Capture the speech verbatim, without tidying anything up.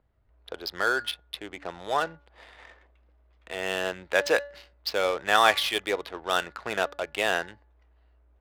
So just merge to become one, and that's it. So now I should be able to run cleanup again,